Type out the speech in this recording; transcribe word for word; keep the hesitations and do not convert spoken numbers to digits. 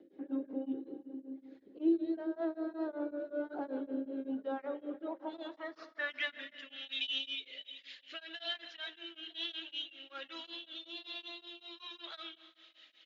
إلا أن دعوتكم فاستجبتم لي فلا تلوموني ولوموا